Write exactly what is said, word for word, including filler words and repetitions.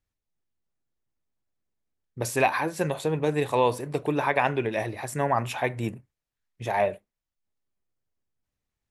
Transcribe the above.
بس لا، حاسس ان حسام البدري خلاص ادى كل حاجه عنده للاهلي، حاسس ان هو ما عندوش حاجه جديده. مش عارف.